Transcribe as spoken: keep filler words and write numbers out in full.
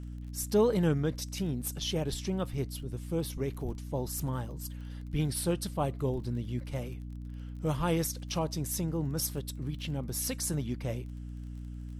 Still in her mid-teens, she had a string of hits with the first record, False Smiles, being certified gold in the U K. Her highest charting single, Misfit, reaching number six in the U K.